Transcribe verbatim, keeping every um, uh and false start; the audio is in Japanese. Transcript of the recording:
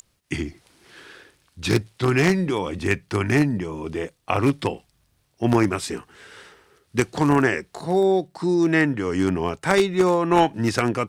ジェット燃料はジェット燃料であると思いますよ。でこのね航空燃料いうのは大量の二酸化